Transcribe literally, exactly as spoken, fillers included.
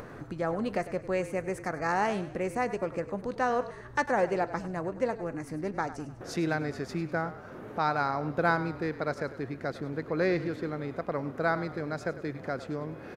Pilla Única es que puede ser descargada e impresa desde cualquier computador a través de la página web de la Gobernación del Valle. Si la necesita para un trámite, para certificación de colegios, si la necesita para un trámite, una certificación